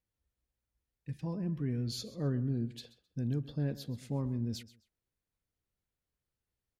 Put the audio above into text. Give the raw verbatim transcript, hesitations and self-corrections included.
If all embryos are removed, then no planets will form in this